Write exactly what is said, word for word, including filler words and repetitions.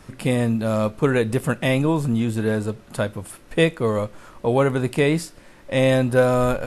You can uh, put it at different angles and use it as a type of pick or a, or whatever the case. And uh,